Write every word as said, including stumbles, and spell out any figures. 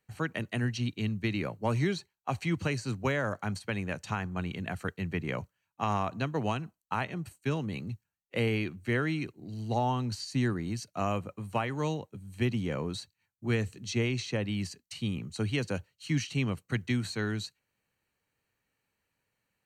effort and energy in video? Well, here's a few places where I'm spending that time, money, and effort in video. Uh, number one, I am filming a very long series of viral videos with Jay Shetty's team. So he has a huge team of producers